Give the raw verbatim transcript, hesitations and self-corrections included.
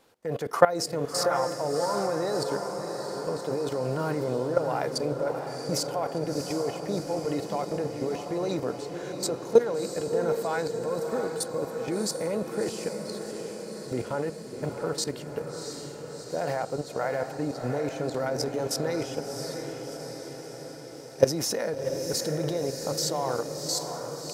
and to Christ himself, along with Israel. Most of Israel not even realizing, but he's talking to the Jewish people, but he's talking to Jewish believers. So clearly it identifies both groups, both Jews and Christians, to be hunted and persecuted. That happens right after these nations rise against nations. As he said, it's the beginning of sorrows.